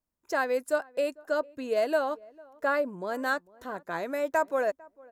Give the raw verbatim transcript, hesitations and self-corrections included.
च्यावेचो एक कप पियेलो काय मनाक थाकाय मेळटा पळय.